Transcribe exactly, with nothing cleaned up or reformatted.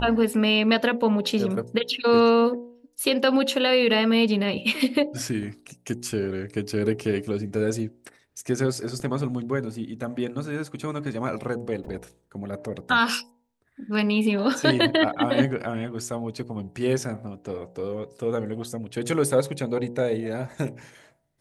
Aranjuez me, me atrapó Te muchísimo. De atrapó. Qué, ch- hecho, siento mucho la vibra de Medellín ahí. sí, qué, qué chévere, qué chévere que, que lo sientas así. Es que esos, esos temas son muy buenos y, y también, no sé si has escuchado uno que se llama Red Velvet, como la torta. Ah, buenísimo. Sí, a, a mí, me gu- a mí me gusta mucho cómo empieza, ¿no? Todo, todo, todo también me gusta mucho. De hecho, lo estaba escuchando ahorita de ida